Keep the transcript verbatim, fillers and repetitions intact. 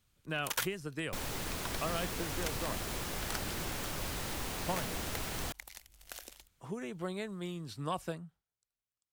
Now, here's the deal. All right, this deal's done. Fine. Who they bring in means nothing.